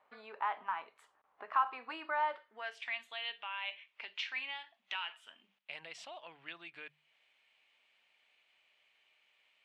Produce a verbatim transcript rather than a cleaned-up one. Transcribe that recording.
You at Night. The copy we read was translated by Katrina Dodson. And I saw a really good